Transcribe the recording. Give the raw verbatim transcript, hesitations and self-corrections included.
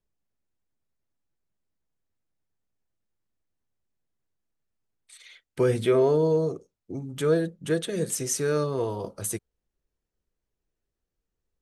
Pues yo, yo he, yo he hecho ejercicio así